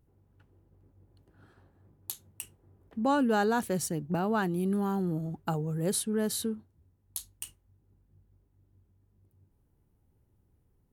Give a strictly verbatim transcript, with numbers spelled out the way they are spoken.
Bọ́ọ̀lù aláfẹsẹ̀gbá wà nínú àwọn àwọ̀ rẹ́súrẹ́sú.